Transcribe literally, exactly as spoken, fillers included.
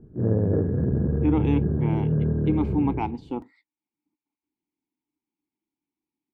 ايه رأيك ايه مفهومك عن الشر؟